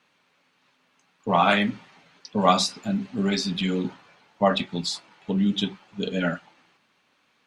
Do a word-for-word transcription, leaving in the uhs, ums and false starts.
Grime, rust and residual particles polluted the air.